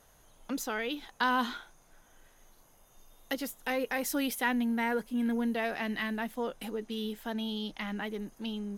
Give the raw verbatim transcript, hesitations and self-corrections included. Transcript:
I'm sorry. Uh, I just, I, I saw you standing there looking in the window and, and I thought it would be funny and I didn't mean